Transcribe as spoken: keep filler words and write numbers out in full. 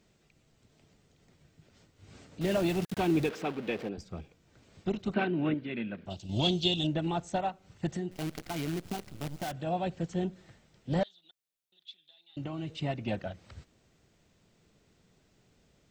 ሌላው የብርቱካን ሚደቅሳ ጉዳይ ተነስቷል ብርቱካን ወንጀል የለባትም ወንጀል እንደማትሰራ ፍትህን ጠንቅቃ የምታውቅ በፍትህ አደባባይ ፍትህን ለህዝብ ምችል ዳኛ እንደሆነች ያድግ ያቃል